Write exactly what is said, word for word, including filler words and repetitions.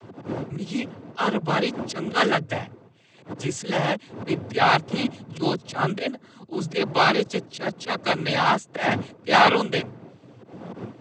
मिगी हर बारी चंगा लगदा है जिसलै विद्यार्थी जो चांह्दे न उसदे बारे च चर्चा करने आस्तै त्यार होंदे न।